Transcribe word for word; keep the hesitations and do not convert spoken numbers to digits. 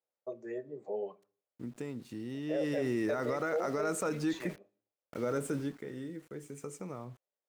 dele voa. Entendi. É, é, é agora, agora essa dica. Agora essa dica aí foi sensacional.